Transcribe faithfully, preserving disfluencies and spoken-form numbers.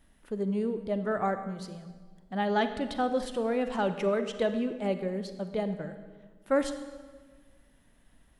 for the new Denver Art Museum, and I like to tell the story of how George W. Eggers of Denver first